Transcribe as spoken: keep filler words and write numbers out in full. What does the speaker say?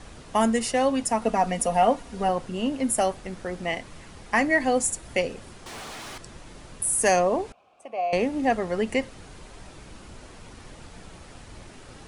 On the show, we talk about mental health, well-being, and self-improvement. I'm your host, Faith. So, today we have a really good